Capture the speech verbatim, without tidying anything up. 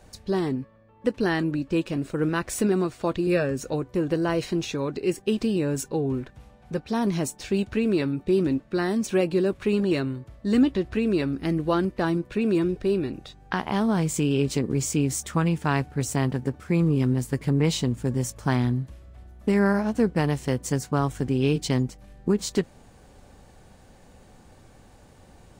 Plan. The plan be taken for a maximum of forty years or till the life insured is eighty years old. The plan has three premium payment plans: regular premium, limited premium and one-time premium payment. A L I C agent receives twenty-five percent of the premium as the commission for this plan. There are other benefits as well for the agent, which depend